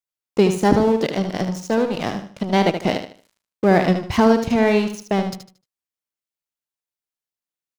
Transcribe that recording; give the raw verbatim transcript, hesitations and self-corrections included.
They settled in Ansonia, Connecticut, where Impellitteri spent